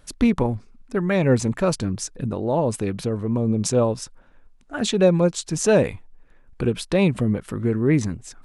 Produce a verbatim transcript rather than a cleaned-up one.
As people, their manners and customs, and the laws they observe among themselves, I should have much to say, but abstain from it for good reasons.